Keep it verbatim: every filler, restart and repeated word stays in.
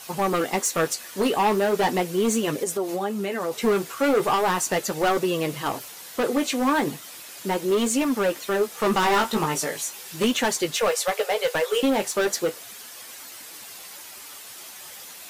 hormone experts, we all know that magnesium is the one mineral to improve all aspects of well-being and health. But which one? Magnesium Breakthrough from Bioptimizers, the trusted choice recommended by leading experts with